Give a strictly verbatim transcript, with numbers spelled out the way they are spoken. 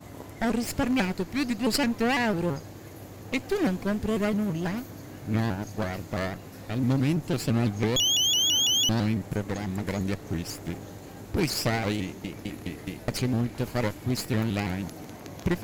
Ho risparmiato più di duecento euro. E tu non comprerai nulla? No, guarda, al momento sono al vero in programma grandi acquisti. Poi sai, mi piace molto fare acquisti online.